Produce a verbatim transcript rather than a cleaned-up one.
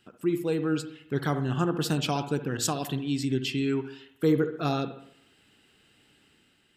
Free flavors, they're covered in one hundred percent chocolate. They're soft and easy to chew. Favorite, uh,